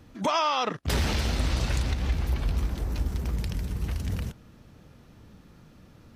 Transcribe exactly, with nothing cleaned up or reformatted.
أكبر.